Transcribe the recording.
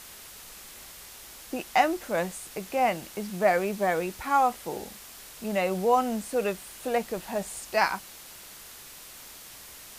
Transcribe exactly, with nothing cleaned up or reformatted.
The Empress, again, is very, very powerful. You know, one sort of flick of her staff